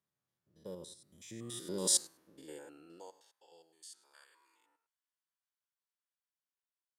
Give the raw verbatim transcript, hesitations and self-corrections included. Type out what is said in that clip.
Thus, Jews lost their north always lightly.